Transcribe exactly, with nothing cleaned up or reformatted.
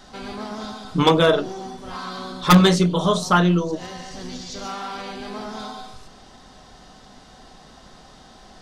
मगर हम में से बहुत सारे लोग